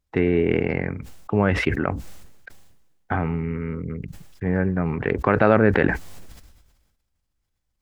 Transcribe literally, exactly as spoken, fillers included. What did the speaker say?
este, ¿cómo decirlo? Um, se me dio el nombre, cortador de tela.